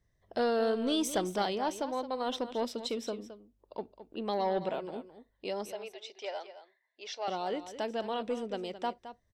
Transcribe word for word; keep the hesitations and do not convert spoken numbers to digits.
E, nisam, da, ja sam odmah našla posao čim sam imala obranu. I onda sam idući tjedan išla raditi, tako da moram priznati da mi je ta